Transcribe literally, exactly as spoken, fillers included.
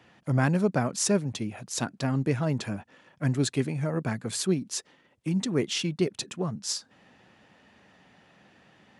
A man of about seventy had sat down behind her and was giving her a bag of sweets, into which she dipped at once.